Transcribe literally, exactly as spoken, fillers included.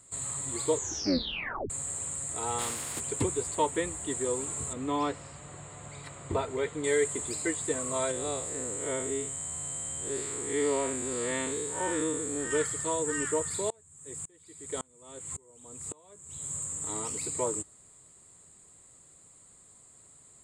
you've got um, to put this top in, give you a, a nice flat working area, keeps your fridge down low. Versatile in the drop slide, especially if you're going a load pour on one side. Um, it's surprising.